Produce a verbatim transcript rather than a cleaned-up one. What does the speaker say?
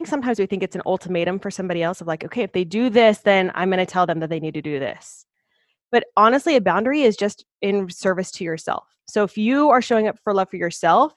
sometimes we think it's an ultimatum for somebody else of like, okay, if they do this, then I'm going to tell them that they need to do this. But honestly, a boundary is just in service to yourself. So if you are showing up for love for yourself,